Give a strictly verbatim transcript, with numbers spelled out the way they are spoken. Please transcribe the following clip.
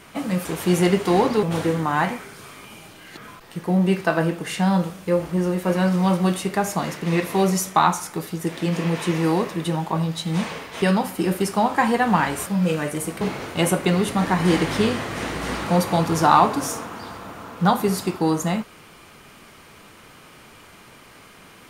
Eu fiz ele todo, o modelo Mari, que como o bico estava repuxando, eu resolvi fazer umas modificações. Primeiro foi os espaços que eu fiz aqui entre um motivo e outro, de uma correntinha, que eu não fiz, eu fiz com uma carreira a mais. Formei, mas esse aqui, essa penúltima carreira aqui, com os pontos altos, não fiz os picôs, né?